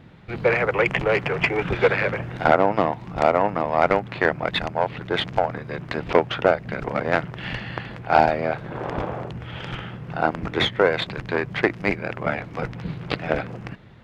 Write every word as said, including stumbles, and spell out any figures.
We better have it late tonight, don't you, if we're going to have it? I don't know. I don't know. I don't care much. I'm awfully disappointed that uh, folks would act that way. I, I, uh, I'm distressed that they treat me that way, but... Uh,